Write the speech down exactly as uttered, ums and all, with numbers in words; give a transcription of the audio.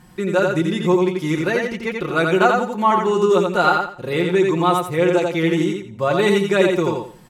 ದಿಲ್ಲಿಗೆ ಹೋಗ್ಲಿಕ್ಕೆ rail ticket ರಗಡ book ಮಾಡಬಹುದು ಅಂತ ರೈಲ್ವೆ ಗುಮಾಸ್ತ ಹೇಳ್ದ ಕೇಳಿ ಬಲೆ ಹಿಗ್ಗಾಯ್ತು.